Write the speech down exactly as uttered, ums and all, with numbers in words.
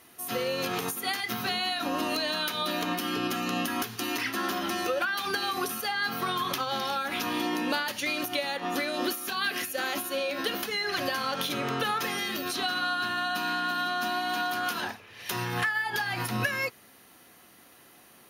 They said farewell, but I'll know several are. My dreams get real bizarre, cause I saved a few and I'll keep them in a jar. I'd like to make